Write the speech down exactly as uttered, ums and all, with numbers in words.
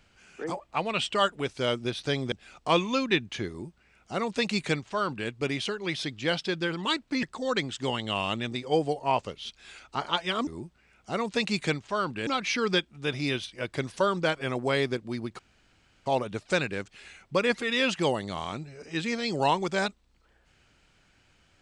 I, I want to start with uh, this thing that alluded to. I don't think he confirmed it, but he certainly suggested there might be recordings going on in the Oval Office. I, I, I'm, I don't think he confirmed it. I'm not sure that, that he has uh, confirmed that in a way that we would call it definitive. But if it is going on, is anything wrong with that?